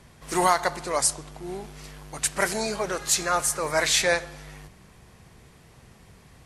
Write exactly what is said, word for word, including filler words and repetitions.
Druhá kapitola Skutků od prvního do třináctého verše